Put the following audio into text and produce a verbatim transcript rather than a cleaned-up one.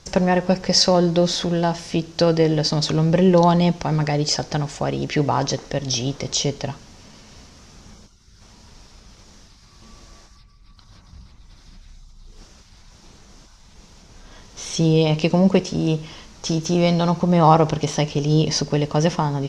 risparmiare qualche soldo sull'affitto del, insomma, sull'ombrellone, poi magari ci saltano fuori più budget per gite, eccetera. Sì, è che comunque ti, ti- ti vendono come oro perché sai che lì su quelle cose fanno